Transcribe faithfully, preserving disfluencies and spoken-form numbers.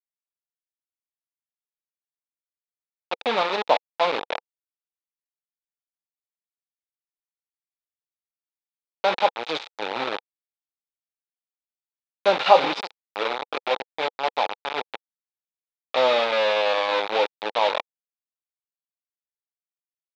通常跟早方有关，但它不是食物，但它不是食物。我我早上，呃，我知道了。